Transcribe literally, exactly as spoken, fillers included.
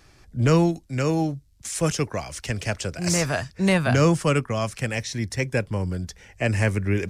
No, no photograph can capture that. Never, never. No photograph can actually take that moment and have it really.